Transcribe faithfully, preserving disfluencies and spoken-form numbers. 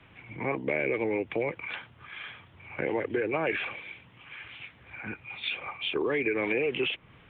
Not a bad looking little point. It might be a knife. It's serrated on the edges.